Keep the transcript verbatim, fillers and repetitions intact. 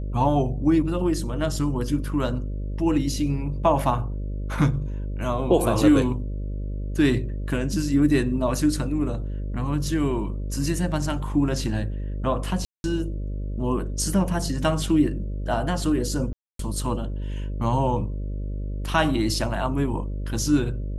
然后我也不知道为什么，那时候我就突然玻璃心爆发，然后破我就防了呗。对，可能就是有点恼羞成怒了，然后就直接在班上哭了起来。然后他其实我知道他其实当初也啊那时候也是很受挫的，然后他也想来安慰我，可是